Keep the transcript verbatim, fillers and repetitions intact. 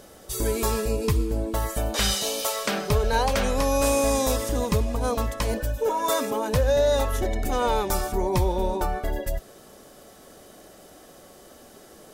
breeze. When I look to the mountain where my help should come from,